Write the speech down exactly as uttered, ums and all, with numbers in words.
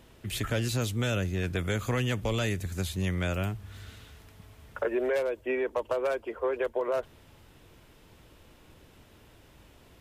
Καλή σας μέρα κύριε Τεβέ, χρόνια πολλά για τη χθεσινή ημέρα. Καλημέρα κύριε Παπαδάκη, χρόνια πολλά.